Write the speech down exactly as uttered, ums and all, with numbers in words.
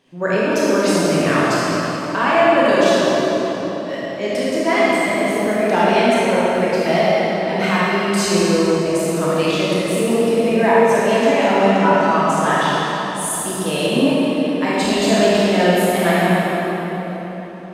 we're able to work something out. I am negotiable. It just depends. If it's the perfect audience and we're a perfect fit, I'm happy to make some accommodations and see what we can figure out. So andrea owen dot com slash speaking. I've changed up my keynotes and I have